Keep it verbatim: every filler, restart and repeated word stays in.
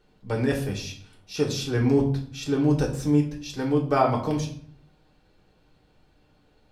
בנפש של שלמות, שלמות עצמית, שלמות במקום ש...